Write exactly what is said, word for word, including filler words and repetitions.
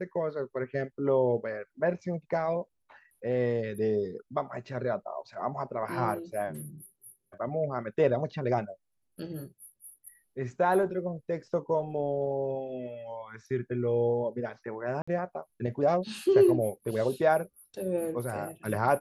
de cosas, por ejemplo, ver, ver significado eh, de vamos a echar reata, o sea, vamos a trabajar, o sea, Mm, vamos a meter, vamos a echarle ganas. ujú, Está el otro contexto como decírtelo, mira, te voy a dar reata, ten cuidado, o sea, como te voy a golpear, te voy a o sea, golpear. alejate